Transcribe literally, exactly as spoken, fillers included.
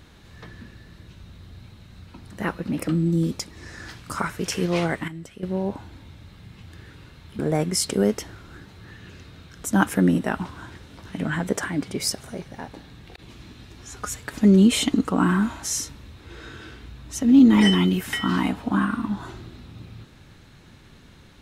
That would make a neat coffee table or end table. Legs to it. It's not for me though. I don't have the time to do stuff like that. This looks like Venetian glass. seventy-nine ninety-five. Wow.